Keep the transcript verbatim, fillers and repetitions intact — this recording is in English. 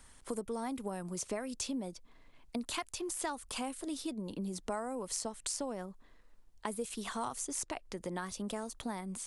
for the blind worm was very timid, and kept himself carefully hidden in his burrow of soft soil, as if he half suspected the nightingale's plans.